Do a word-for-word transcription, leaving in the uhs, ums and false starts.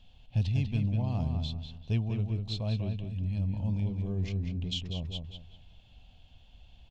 Had he been wise, they would have excited in him only aversion and distrust.